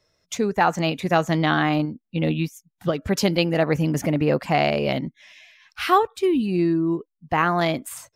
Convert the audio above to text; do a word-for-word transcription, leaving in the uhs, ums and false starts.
two thousand eight, two thousand nine, you know, you like pretending that everything was going to be okay. And how do you balance